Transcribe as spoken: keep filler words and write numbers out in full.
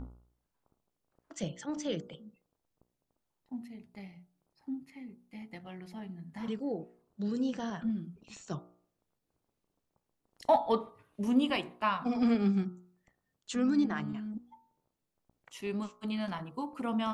성체, 성체일 때. 성체일 때, 성체일 때 내 발로 서 있는다? 그리고 무늬가 음. 있어. 어, 어, 무늬가 있다. 응, 응, 응. 줄무늬는 아니야. 음, 줄무늬는 아니고 그러면